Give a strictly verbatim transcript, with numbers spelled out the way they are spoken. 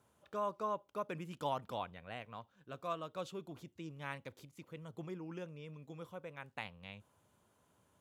ก็ก็ก็เป็นพิธีกรก่อนอย่างแรกเนาะแล้วก็แล้วก็ช่วยกูคิดธีมงานกับคิดซีเควนซ์หน่อยกูไม่รู้เรื่องนี้มึงกูไม่ค่อยไปงานแต่งไง